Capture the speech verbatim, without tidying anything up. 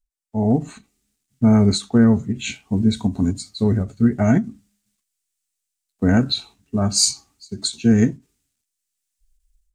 of uh, the square of each of these components. So we have three i squared plus six j